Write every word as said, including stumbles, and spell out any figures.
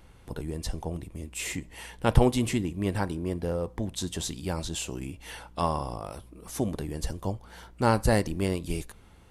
我的元成功里面去。那通进去里面，它里面的布置就是一样是属于呃父母的元成功。那在里面也